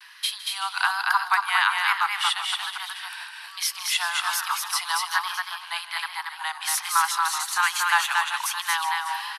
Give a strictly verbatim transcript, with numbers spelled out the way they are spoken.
řídil kampaně Andreje Babiše, protože myslím, že vlastně nic jiného tady nejde, nebo nemyslím, ale jsem si zcela jistá, že o nic jiného